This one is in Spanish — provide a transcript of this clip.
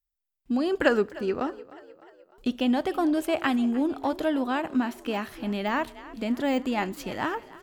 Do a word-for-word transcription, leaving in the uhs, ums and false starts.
muy improductivo y que no te conduce a ningún otro lugar más que a generar dentro de ti ansiedad